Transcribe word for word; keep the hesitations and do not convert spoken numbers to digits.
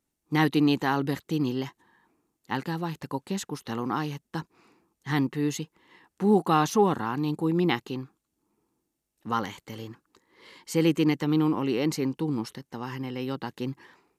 Näytin niitä Albertinille. Älkää vaihtako keskustelun aihetta, hän pyysi. Puhukaa suoraan niin kuin minäkin. Valehtelin. Selitin, että minun oli ensin tunnustettava hänelle jotakin,